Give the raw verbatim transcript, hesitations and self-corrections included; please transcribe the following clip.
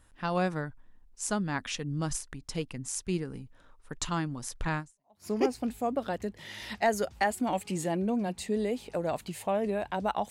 However, some action must be taken speedily, for time was past. Sowas von vorbereitet. Also erstmal auf die Sendung natürlich oder auf die Folge, aber auch